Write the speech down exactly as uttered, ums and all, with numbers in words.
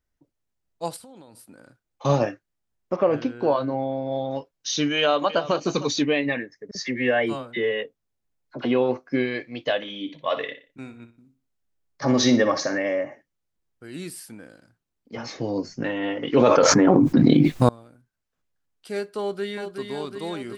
あ、そうなんですね。はい。だかへら結構あえ。のー渋谷、またまたそこ渋谷になるんですけど、渋谷行っはて、なんか洋服見たりとかでい。うんうん楽しんでましたね。うん。えいいっすね。いや、そうですね。よかったですね、本当に。はい。系統で言うとどう、どういう